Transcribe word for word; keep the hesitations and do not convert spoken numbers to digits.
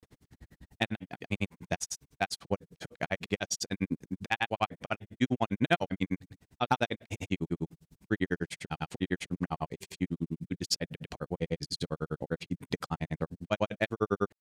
And I mean, that's that's what it took, I guess. And that's why, but I do want to know, I mean, how that you three years from now, four years from now, if you decide to depart ways or, or if you decline or whatever,